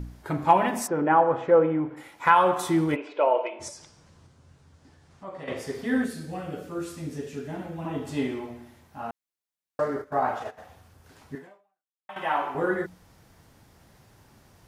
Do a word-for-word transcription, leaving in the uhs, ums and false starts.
components. So now we'll show you how to install these. Okay, so here's one of the first things that you're going to want to do uh, to start your project. You're going to find out where you're